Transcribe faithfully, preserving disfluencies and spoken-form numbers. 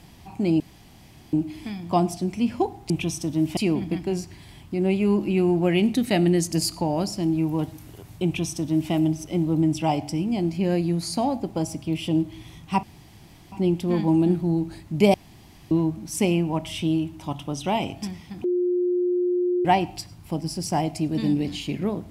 happening, hmm. constantly hooked, interested in you mm-hmm. because you know you you were into feminist discourse and you were interested in feminist in women's writing, and here you saw the persecution happening to mm-hmm. a woman who dared to say what she thought was right, mm-hmm. right for the society within mm-hmm. which she wrote.